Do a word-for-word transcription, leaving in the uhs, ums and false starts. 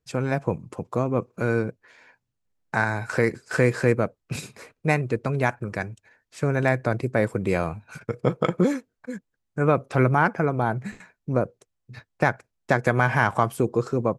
ช่วงแรกผมผมก็แบบเอออ่าเคยเคยเคยแบบแน่นจนต้องยัดเหมือนกันช่วงแรกๆตอนที่ไปคนเดียวแล้วแบบทรมานทรมานแบบจากจากจะมาหาความสุขก็คือแบบ